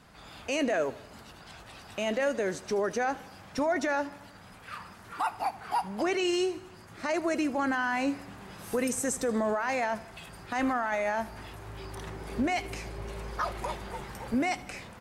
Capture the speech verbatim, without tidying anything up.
Ando. Ando, there's Georgia. Georgia. Woody. Hi, Woody One Eye. Woody's sister, Mariah. Hi, Mariah. Mick. Mick.